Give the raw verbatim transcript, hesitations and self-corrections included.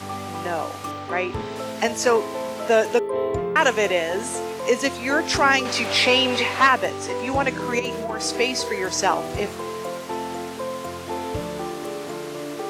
No, right? And so the the out of it is is if you're trying to change habits, if you want to create more space for yourself, if